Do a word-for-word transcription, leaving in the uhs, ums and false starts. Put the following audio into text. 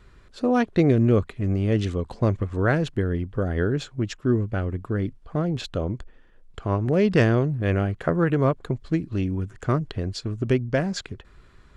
Selecting a nook in the edge of a clump of raspberry briars, which grew about a great pine stump, Tom lay down, and I covered him up completely with the contents of the big basket.